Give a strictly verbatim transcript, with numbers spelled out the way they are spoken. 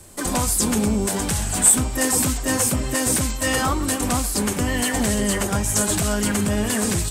Masude, sute, sute, sute, sute, am nemasute, ai să-și